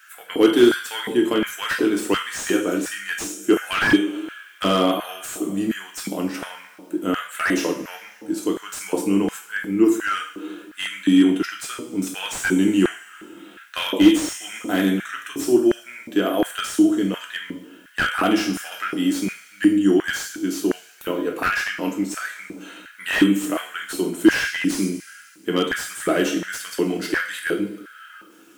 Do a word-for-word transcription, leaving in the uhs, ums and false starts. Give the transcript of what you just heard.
Heute sagen, hier kann ich mir vorstellen, es freut mich sehr, weil Sie ihn jetzt für alle äh, auf Vimeo zum Anschauen äh, freigeschaltet haben. Bis vor kurzem war es nur noch nur für eben die Unterstützer, und zwar Seninio. Da geht es um einen Kryptozoologen, der auf der Suche nach dem japanischen Fabelwesen Ninjo ist. Das ist so, ja, japanisch in Anführungszeichen, Meerjungfrau oder so ein Fischwesen. Wenn man dessen Fleisch isst, dann soll man unsterblich werden.